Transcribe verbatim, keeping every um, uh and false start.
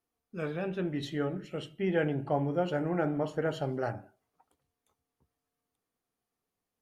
Les grans ambicions respiren incòmodes en una atmosfera semblant.